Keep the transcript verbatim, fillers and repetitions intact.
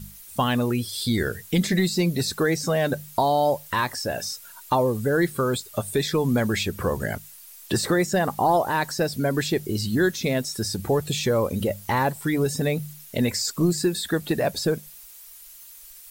finally here. Introducing Disgraceland All Access, our very first official membership program. Disgraceland All Access membership is your chance to support the show and get ad-free listening, an exclusive scripted episode